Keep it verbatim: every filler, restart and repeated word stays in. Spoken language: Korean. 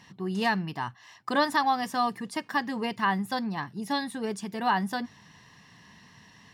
또 이해합니다. 그런 상황에서 교체 카드 왜 다 안 썼냐? 이 선수 왜 제대로 안 썼냐?